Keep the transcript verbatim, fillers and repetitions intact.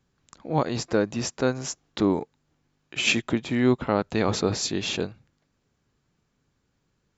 what is the distance to Shitoryu Karate Association